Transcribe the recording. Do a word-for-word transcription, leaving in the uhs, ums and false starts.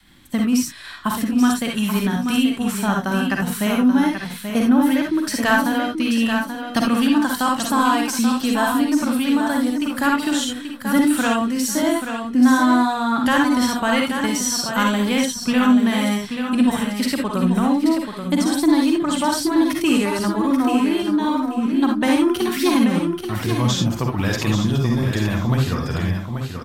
Εμείς αυτοί που είμαστε οι δυνατοί που θα τα καταφέρουμε, ενώ βλέπουμε ξεκάθαρα ότι τα προβλήματα αυτά, όπως τα εξηγεί και η Δάφνη, είναι προβλήματα γιατί κάποιος δεν φρόντισε να κάνει τις απαραίτητες αλλαγές που πλέον είναι υποχρεωτικές και από τον νόμο, έτσι ώστε να γίνει προσβάσιμο ένα κτίριο για να μπορούν όλοι να, να μπαίνουν και να βγαίνουν. Ακριβώς είναι αυτό που λες και νομίζω ότι είναι και ακόμα χειρότερο.